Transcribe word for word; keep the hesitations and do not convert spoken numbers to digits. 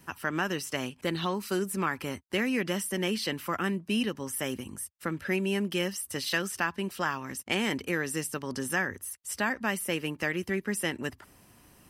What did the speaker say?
for Mother's Day, then Whole Foods Market. They're your destination for unbeatable savings, from premium gifts to show-stopping flowers and irresistible desserts. Start by saving thirty-three percent with